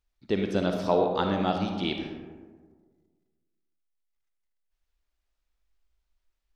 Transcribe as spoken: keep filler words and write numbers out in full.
der mit seiner Frau Annemarie geb.